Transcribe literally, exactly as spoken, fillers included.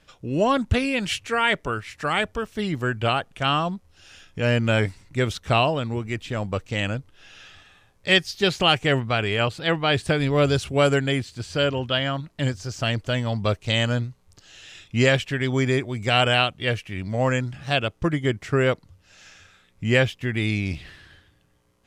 one P and Striper, striper fever dot com, and uh, give us a call, and we'll get you on Buchanan. It's just like everybody else. Everybody's telling you, well, this weather needs to settle down, and it's the same thing on Buchanan. Yesterday we did. We got out yesterday morning, had a pretty good trip. Yesterday